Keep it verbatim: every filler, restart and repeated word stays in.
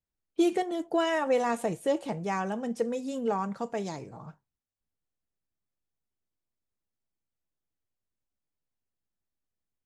พี่ก็นึกว่าเวลาใส่เสื้อแขนยาวแล้วมันจะไม่ยิ่งร้อนเข้าไปใหญ่หรอ